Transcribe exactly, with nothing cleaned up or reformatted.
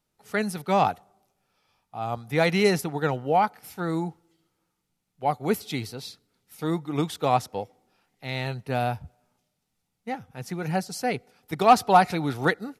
friends of God. Um, the idea is that we're going to walk through, walk with Jesus through Luke's gospel, and uh, yeah, and see what it has to say. The gospel actually was written